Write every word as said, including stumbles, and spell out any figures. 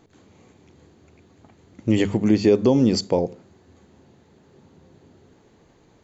я куплю тебе дом не спал